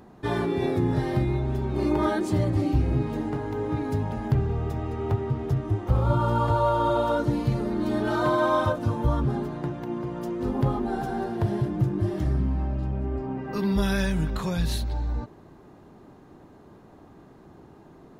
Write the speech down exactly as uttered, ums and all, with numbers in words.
My request